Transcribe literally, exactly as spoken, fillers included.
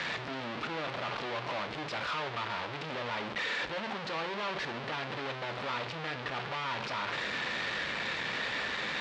เพื่อปรับตัวก่อนที่จะเข้ามหาวิทยาลัยแล้วคุณจอยเล่าถึงการเรียนม.ปลายที่นั่นครับว่าจาก